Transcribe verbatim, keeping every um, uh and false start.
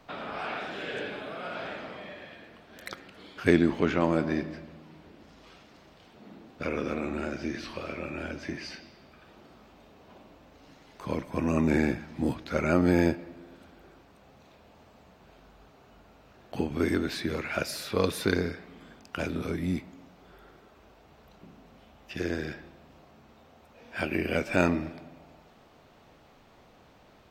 خیلی خوش آمدید برادران عزیز، خواهران عزیز، کارکنان محترم قوه بسیار حساس قضایی که حقیقتاً